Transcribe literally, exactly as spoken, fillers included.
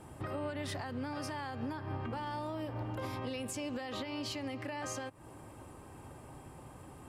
Куришь одну за одной, балуют ли тебя женщины красотой?